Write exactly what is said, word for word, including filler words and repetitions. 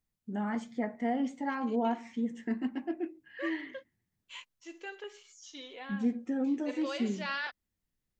Não, acho que até estragou a fita De tanto assistir. de Ai. tanto Depois assistir. já.